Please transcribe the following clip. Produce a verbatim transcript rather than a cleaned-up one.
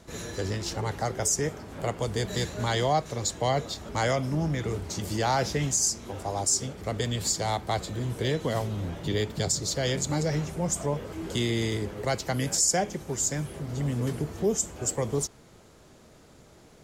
que a gente chama carga seca, para poder ter maior transporte, maior número de viagens, vamos falar assim, para beneficiar a parte do emprego. É um direito que assiste a eles, mas a gente mostrou que praticamente sete por cento diminui do custo dos produtos.